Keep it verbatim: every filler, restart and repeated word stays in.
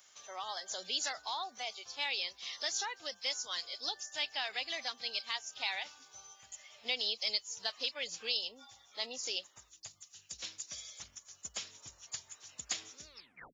all. And so these are all vegetarian. Let's start with this one. It looks like a regular dumpling. It has carrot underneath, and it's the paper is green. Let me see.